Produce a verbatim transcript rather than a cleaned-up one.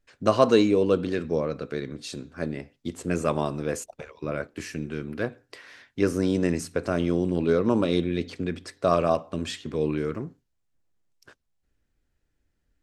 Daha da iyi olabilir bu arada benim için. Hani gitme zamanı vesaire olarak düşündüğümde. Yazın yine nispeten yoğun oluyorum ama Eylül-Ekim'de bir tık daha rahatlamış gibi oluyorum.